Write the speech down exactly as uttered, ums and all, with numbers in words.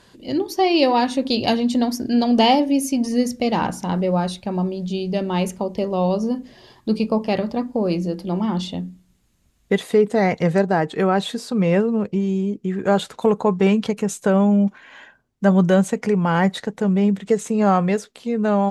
Eu não sei, eu acho que a gente não, não deve se desesperar, sabe? Eu acho que é uma medida mais cautelosa do que qualquer outra coisa, tu não acha? Perfeito, é, é verdade. Eu acho isso mesmo, e, e eu acho que tu colocou bem que a questão da mudança climática também, porque assim, ó, mesmo que não